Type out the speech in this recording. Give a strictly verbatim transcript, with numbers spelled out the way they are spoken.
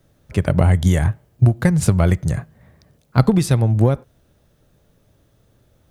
kita bahagia, bukan sebaliknya. Aku bisa membuat